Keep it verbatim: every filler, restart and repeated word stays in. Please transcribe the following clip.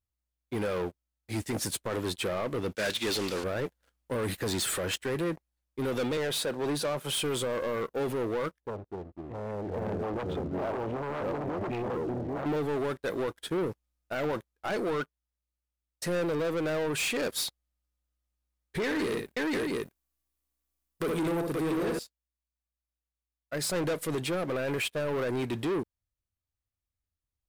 you know, he thinks it's part of his job, or the badge gives him the right, or because he's frustrated. You know, the mayor said, well, these officers are, are overworked. And, and what's it? I'm overworked at work, too. I work, I work ten, eleven hour shifts. Period. Period. But, but you know what the deal is? I signed up for the job, and I understand what I need to do.